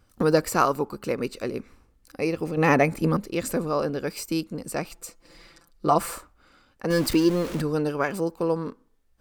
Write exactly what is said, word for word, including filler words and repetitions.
Maar dat ik zelf ook een klein beetje, allee, als je erover nadenkt, iemand eerst en vooral in de rug steken, is echt laf. En een tweede, door een wervelkolom